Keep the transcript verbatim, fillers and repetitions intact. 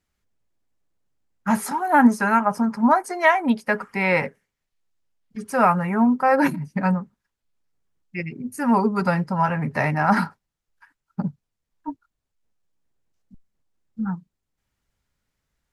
あ、そうなんですよ。なんかその友達に会いに行きたくて、実はあのよんかいぐらい、あの、でいつもウブドに泊まるみたいな。うん